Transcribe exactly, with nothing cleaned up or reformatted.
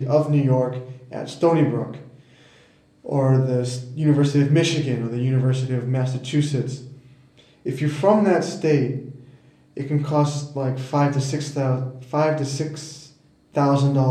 of New York at Stony Brook, or the University of Michigan, or the University of Massachusetts. If you're from that state, it can cost like five to six thousand five to six thousand dollars